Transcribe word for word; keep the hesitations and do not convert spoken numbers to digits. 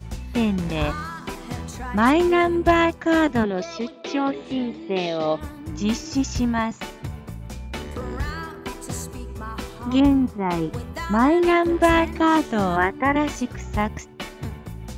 店でマイナンバーカードの出張申請を実施します。現在、マイナンバーカードを新しく作成